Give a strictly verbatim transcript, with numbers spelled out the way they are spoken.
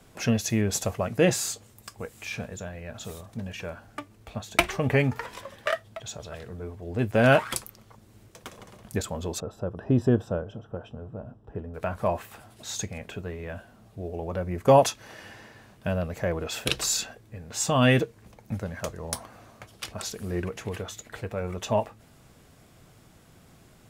opportunity to use stuff like this, which is a uh, sort of miniature plastic trunking. Just has a removable lid there. This one's also self-adhesive, so it's just a question of uh, peeling the back off, sticking it to the uh, wall or whatever you've got, and then the cable just fits inside. And then you have your plastic lid, which will just clip over the top.